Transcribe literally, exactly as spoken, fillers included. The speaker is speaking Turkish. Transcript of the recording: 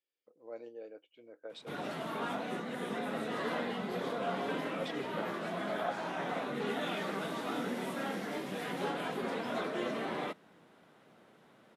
Vanilyayla, tütünle karşılaştırmak.